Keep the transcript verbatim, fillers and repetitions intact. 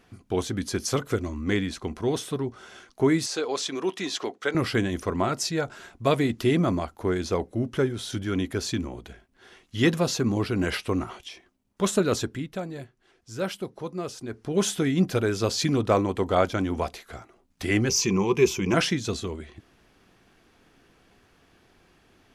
posebice crkvenom medijskom prostoru, koji se, osim rutinskog prenošenja informacija, bave i temama koje zaokupljaju sudionika sinode. Jedva se može nešto naći. Postavlja se pitanje zašto kod nas ne postoji interes za sinodalno događanje u Vatikanu. Teme sinode su i naši izazovi.